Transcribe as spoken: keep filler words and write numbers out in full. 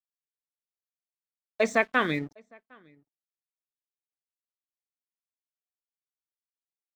Exactamente, exactamente.